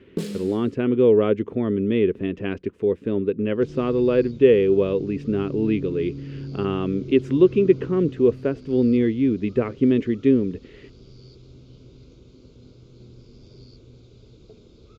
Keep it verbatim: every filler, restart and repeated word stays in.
But a long time ago, Roger Corman made a Fantastic Four film that never saw the light of day, well, at least not legally. Um, it's looking to come to a festival near you, the documentary Doomed.